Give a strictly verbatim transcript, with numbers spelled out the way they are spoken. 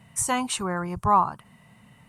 sanctuary abroad.